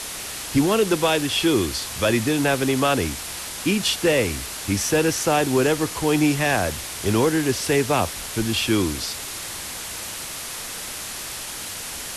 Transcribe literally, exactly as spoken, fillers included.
He wanted to buy the shoes, but he didn't have any money. Each day, he set aside whatever coin he had in order to save up for the shoes.